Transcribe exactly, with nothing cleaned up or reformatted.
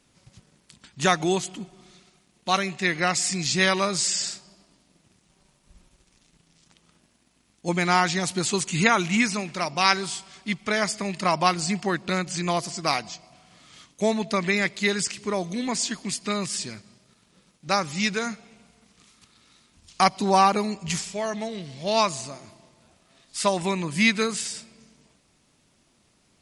de agosto para entregar singelas homenagem às pessoas que realizam trabalhos e prestam trabalhos importantes em nossa cidade, como também aqueles que por alguma circunstância da vida atuaram de forma honrosa, salvando vidas